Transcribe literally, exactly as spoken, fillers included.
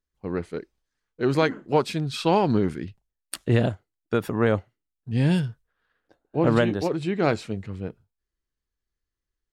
horrific. It was like watching Saw movie. Yeah, but for real. Yeah. What Horrendous. Did you, what did you guys think of it?